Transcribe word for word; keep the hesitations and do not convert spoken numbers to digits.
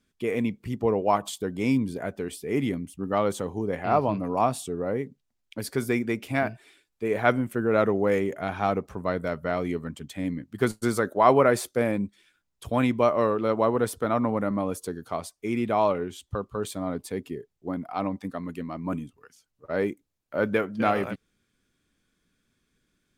get any people to watch their games at their stadiums, regardless of who they have mm-hmm. on the roster, right? It's because they they can't, mm-hmm. they haven't figured out a way uh, how to provide that value of entertainment. Because it's like, why would I spend twenty bucks or like, why would I spend, I don't know what M L S ticket costs, eighty dollars per person on a ticket when I don't think I'm gonna get my money's worth, right? Uh, now, yeah, if you